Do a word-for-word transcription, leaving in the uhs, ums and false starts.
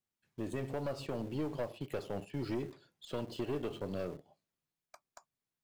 Les informations biographiques à son sujet sont tirées de son œuvre.